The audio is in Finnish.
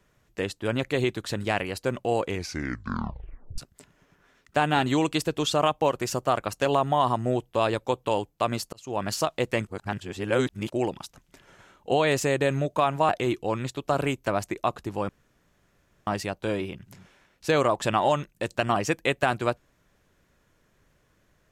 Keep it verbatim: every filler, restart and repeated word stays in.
yhteistyön ja kehityksen järjestön O E C D. Tänään julkistetussa raportissa tarkastellaan maahanmuuttoa ja kotouttamista Suomessa etenkin kulmasta. O E C D:n mukaan vaan ei onnistuta riittävästi aktivoimaan naisia töihin. Seurauksena on, että naiset etääntyvät